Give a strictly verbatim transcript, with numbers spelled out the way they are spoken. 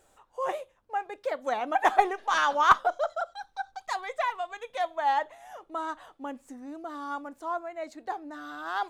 เฮ้ยมันไปเก็บแหวนมาได้หรือเปล่าวะแต่ไม่ใช่มันไม่ได้เก็บแหวนมามันซื้อมามันซ่อนไว้ในชุดดำน้